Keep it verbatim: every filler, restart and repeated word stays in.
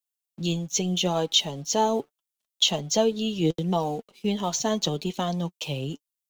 現正在長洲長洲醫院路勸學生早啲返屋企